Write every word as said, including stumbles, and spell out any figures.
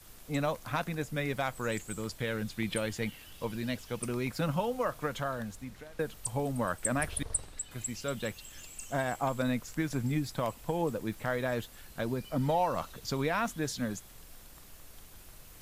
you know, happiness may evaporate for those parents rejoicing over the next couple of weeks when homework returns, the dreaded homework. And actually, is the subject uh, of an exclusive News Talk poll that we've carried out uh, with Amárach. So we asked listeners